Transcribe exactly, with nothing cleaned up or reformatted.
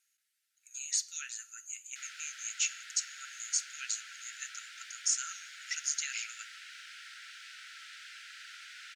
Неиспользование или менее чем оптимальное использование этого потенциала может сдерживать